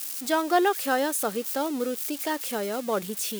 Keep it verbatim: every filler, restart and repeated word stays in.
ଜଙ୍ଗଲ କ୍ଷୟ ସହିତ ମୃତ୍ତିକା କ୍ଷୟ ବଢ଼ିଛି ।